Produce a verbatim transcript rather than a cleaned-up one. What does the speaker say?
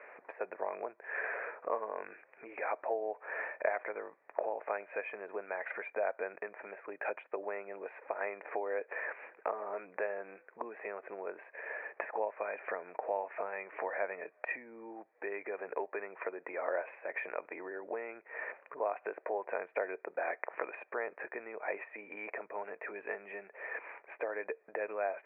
said the wrong one. Um, you got pole after the qualifying session is when Max Verstappen infamously touched the wing and was fined for it. Um, then Lewis Hamilton was disqualified from qualifying for having a too big of an opening for the D R S section of the rear wing. Lost his pole time, started at the back for the sprint, took a new I C E component to his engine, started dead last